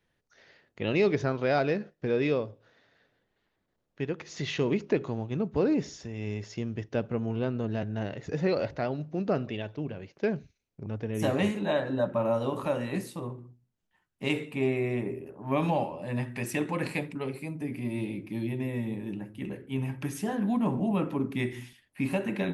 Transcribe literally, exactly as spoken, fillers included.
Que no digo que sean reales, pero digo, pero qué sé yo, ¿viste? Como que no podés eh, siempre estar promulgando la... na- Es, es algo hasta un punto antinatura, ¿viste? No tener hijos. ¿Sabés la, la paradoja de eso? Es que, vamos, en especial, por ejemplo, hay gente que, que viene de la izquierda, y en especial algunos boomers, porque fíjate que